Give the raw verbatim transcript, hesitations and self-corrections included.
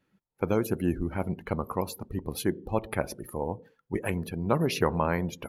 For those of you who haven't come across the People Soup podcast before, we aim to nourish your mind to